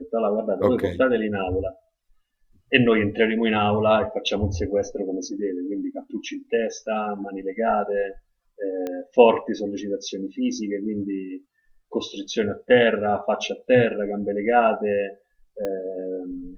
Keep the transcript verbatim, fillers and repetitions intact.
là, guardate, okay. Voi portateli in aula e noi entreremo in aula e facciamo un sequestro come si deve, quindi cappucci in testa, mani legate, eh, forti sollecitazioni fisiche, quindi costrizione a terra, faccia a terra, gambe legate, eh,